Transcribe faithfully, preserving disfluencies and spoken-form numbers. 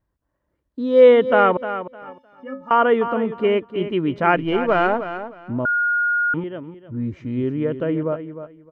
ये भारयुतं केक् इति विचार्यैव मम विशीर्यत इव।